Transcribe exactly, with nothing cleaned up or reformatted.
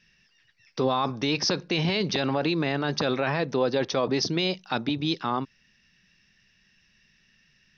तो आप देख सकते हैं जनवरी महीना चल रहा है दो हज़ार चौबीस में, अभी भी आम